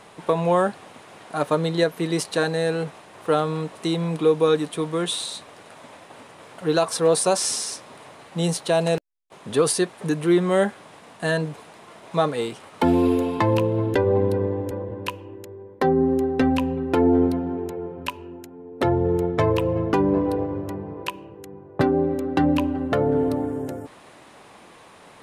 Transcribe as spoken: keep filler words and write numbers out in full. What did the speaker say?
Pamor, uh, Familia Feliz channel from Team Global YouTubers, Relax Rosas, Nin's channel, Joseph the Dreamer, and Ma'am A.